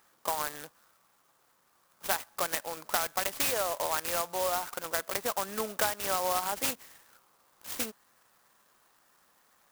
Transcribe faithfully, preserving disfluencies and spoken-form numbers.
con, o sea, con un crowd parecido, o han ido a bodas con un crowd parecido, o nunca han ido a bodas así. Sin